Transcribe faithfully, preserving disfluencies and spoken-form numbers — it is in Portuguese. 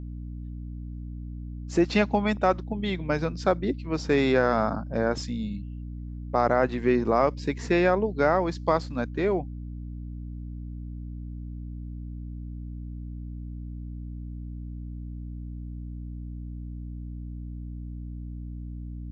Você tinha comentado comigo, mas eu não sabia que você ia, é, assim, parar de vez lá. Eu pensei que você ia alugar, o espaço não é teu?